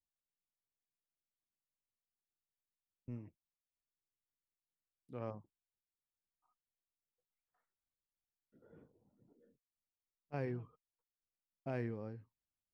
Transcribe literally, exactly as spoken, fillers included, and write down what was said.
مم. اه. ايوه ايوه ايوه.